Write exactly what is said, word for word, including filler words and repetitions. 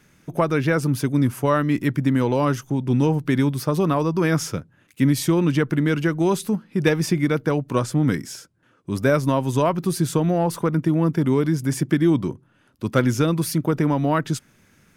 o quadragésimo segundo informe epidemiológico do novo período sazonal da doença, que iniciou no dia primeiro de agosto e deve seguir até o próximo mês. Os dez novos óbitos se somam aos quarenta e um anteriores desse período, totalizando cinquenta e uma mortes